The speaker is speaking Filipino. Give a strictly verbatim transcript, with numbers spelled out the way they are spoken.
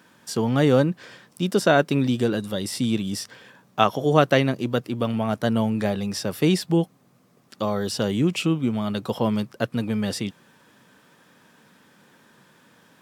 So ngayon, dito sa ating Legal Advice Series, uh, kukuha tayo ng iba't ibang mga tanong galing sa Facebook or sa YouTube, yung mga nagko-comment at nagme-message.